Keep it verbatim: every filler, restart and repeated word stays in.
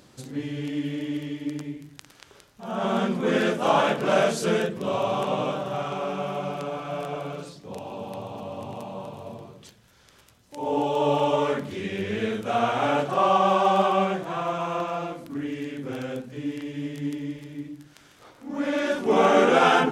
me, and with thy blessed blood hast bought. Forgive that I have grieved thee with word and